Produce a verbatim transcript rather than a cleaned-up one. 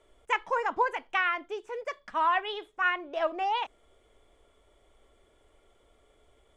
จะคุยกับผู้จัดการดิฉันจะขอรีฟันเดี๋ยวนี้